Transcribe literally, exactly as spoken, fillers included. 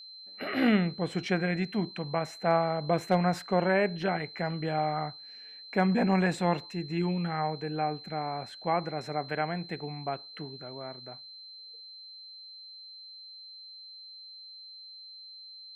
Può succedere di tutto, basta, basta una scorreggia e cambia- cambiano le sorti di una o dell'altra squadra, sarà veramente combattuta, guarda.